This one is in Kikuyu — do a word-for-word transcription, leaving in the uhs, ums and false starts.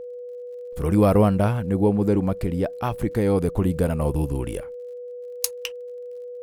Bũrũri wa Rwanda nĩguo mũtheru makĩria Afrika yothe kũringana na ũthuthuria.